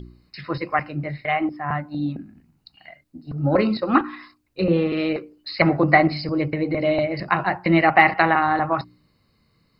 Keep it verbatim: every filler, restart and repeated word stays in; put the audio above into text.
ci fosse qualche interferenza di, eh, di rumori, insomma. E siamo contenti se volete vedere, a, a tenere aperta la, la vostra